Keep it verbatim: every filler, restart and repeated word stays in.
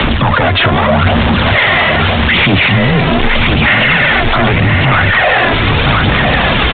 Pokračoval. Všichni.